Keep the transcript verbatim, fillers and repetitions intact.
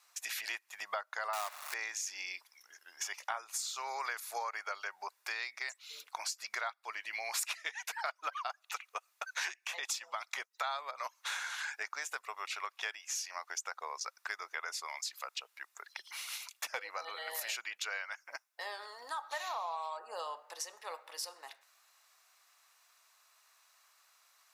sti filetti di baccalà appesi al sole fuori dalle botteghe, con sti grappoli di mosche tra l'altro che ci banchettavano, e questa è proprio, ce l'ho chiarissima questa cosa. Credo che adesso non si faccia più, perché ti arriva eh, l'ufficio di igiene. Eh, no, però io per esempio l'ho preso al mercato